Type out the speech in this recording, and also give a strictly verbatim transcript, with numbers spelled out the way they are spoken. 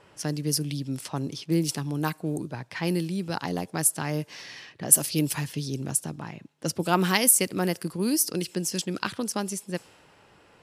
sein, die wir so lieben, von Ich will nicht nach Monaco über Keine Liebe, I like my style. Da ist auf jeden Fall für jeden was dabei. Das Programm heißt, sie hat immer nett gegrüßt und ich bin zwischen dem achtundzwanzigsten September